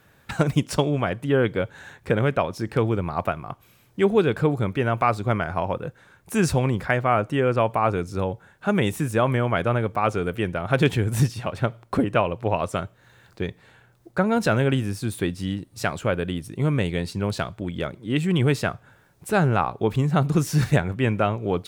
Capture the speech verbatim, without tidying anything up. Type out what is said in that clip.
你中午买第二个可能会导致客户的麻烦嘛？又或者客户可能便当八十块买好好的，自从你开发了第二招八折之后，他每次只要没有买到那个八折的便当，他就觉得自己好像亏到了，不划算。对，刚刚讲那个例子是随机想出来的例子，因为每个人心中想的不一样。也许你会想，赞啦，我平常都吃两个便当，我